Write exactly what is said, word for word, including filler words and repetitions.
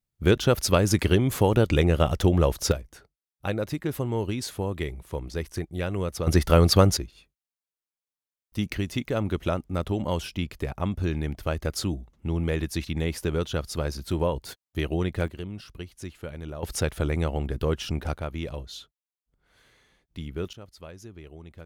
Wirtschaftsweise Grimm fordert längere Atomlaufzeit. Ein Artikel von Maurice Vorgäng vom sechzehnten Januar zweitausenddreiundzwanzig. Die Kritik am geplanten Atomausstieg der Ampel nimmt weiter zu. Nun meldet sich die nächste Wirtschaftsweise zu Wort. Veronika Grimm spricht sich für eine Laufzeitverlängerung der deutschen K K W aus. Die Wirtschaftsweise Veronika